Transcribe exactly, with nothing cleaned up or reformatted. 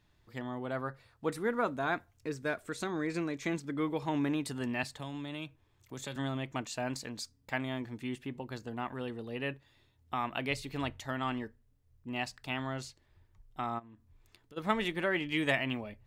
camera or whatever. What's weird about that is that for some reason they changed the Google Home Mini to the Nest Home Mini, which doesn't really make much sense, and it's kind of going to confuse people because they're not really related. Um, I guess you can like turn on your Nest cameras, um, but the problem is you could already do that anyway.